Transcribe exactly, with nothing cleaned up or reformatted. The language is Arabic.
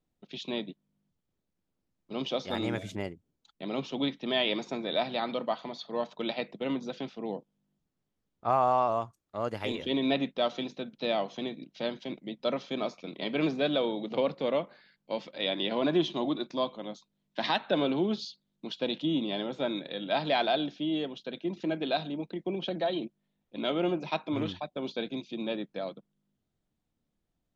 مفيش نادي، مالهمش يعني ايه اصلا. مفيش نادي؟ يعني مالهمش وجود اجتماعي، يعني مثلا زي الاهلي عنده اربع خمس فروع في كل حته، بيراميدز ده فين فروع؟ اه اه اه اه دي فين حقيقة. فين النادي بتاعه، فين الاستاد بتاعه، فين ال- فاهم فين بيتدرب فين اصلا؟ يعني بيراميدز ده لو دورت وراه، هو ف- يعني هو نادي مش موجود اطلاقا اصلا. فحتى ملهوش مشتركين، يعني مثلا الاهلي على الاقل فيه مشتركين في النادي الاهلي ممكن يكونوا مشجعين، انما بيراميدز حتى ملوش امم حتى مشتركين في النادي بتاعه ده.